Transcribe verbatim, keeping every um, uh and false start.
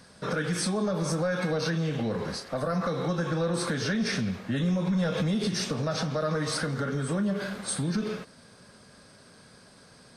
Традиционно вызывает уважение и гордость. А в рамках Года белорусской женщины я не могу не отметить, что в нашем Барановичском гарнизоне служит